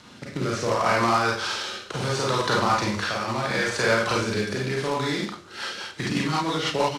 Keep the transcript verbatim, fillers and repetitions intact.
Das war einmal Professor Doktor Martin Kramer, er ist der Präsident der D V G. Mit ihm haben wir gesprochen